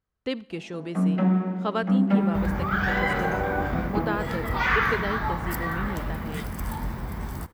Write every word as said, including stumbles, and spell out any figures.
طب کے شعبے سے خواتین کی وابستگی کا تذکرہ متعدد ابتدائی تہذیبوں میں ملتا ہے۔